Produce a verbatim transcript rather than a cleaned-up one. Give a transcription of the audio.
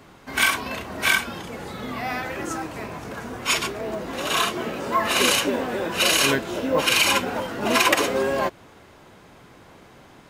Alex.